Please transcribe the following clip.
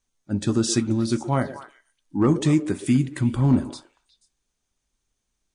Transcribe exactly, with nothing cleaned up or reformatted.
until the signal is acquired. Rotate the feed component.